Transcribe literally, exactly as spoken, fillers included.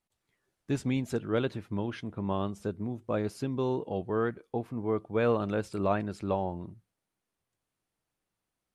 This means that relative motion commands that move by a symbol or word often work well unless the line is long.